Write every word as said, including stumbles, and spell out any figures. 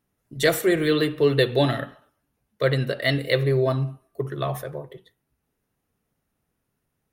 Geoffrey really pulled a Bonner, but in the end everyone could laugh about it.